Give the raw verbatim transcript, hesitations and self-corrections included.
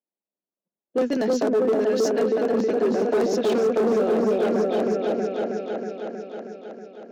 Flwyddyn nesaf bydd yr ysgol yn digwydd ar faes y siwr.